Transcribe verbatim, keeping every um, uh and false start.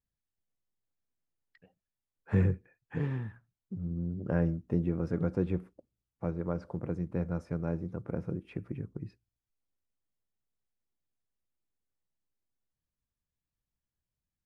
Hum, ah, entendi. Você gosta de fazer mais compras internacionais, então, para esse tipo de coisa.